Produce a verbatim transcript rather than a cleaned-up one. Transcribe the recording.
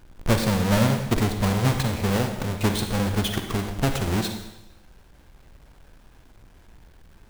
Pressing now, it is by Notting Hill and gives upon a district called Potteries.